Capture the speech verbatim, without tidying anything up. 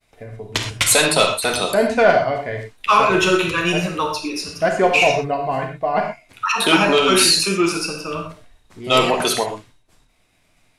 Careful. Centre, centre. Centre, okay. Oh, you're joking, I needed him not to be at centre. That's your problem, not mine. Bye. Two blues. Two blues at centre. Yeah. No, one, just one.